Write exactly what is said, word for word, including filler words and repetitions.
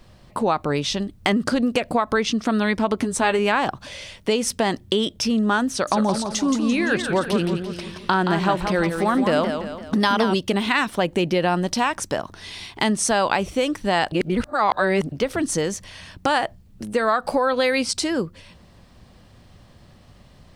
cooperation and couldn't get cooperation from the Republican side of the aisle. They spent eighteen months or so almost, almost two, two years, years working, working on the health care reform, reform bill, bill, not no. a week and a half like they did on the tax bill. And so I think that there are differences, but there are corollaries too.